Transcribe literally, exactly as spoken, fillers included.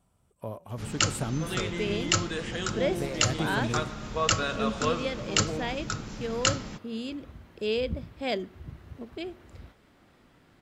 og har forsøgt at sammenføre. Press fast, inferior inside, cure, heal, aid, help. Okay.